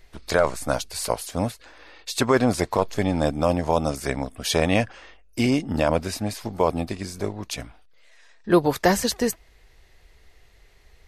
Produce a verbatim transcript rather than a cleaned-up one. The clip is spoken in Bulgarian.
потрябва с нашата собственост, ще бъдем закотвени на едно ниво на взаимоотношения и няма да сме свободни да ги задълбочим. Любовта съществува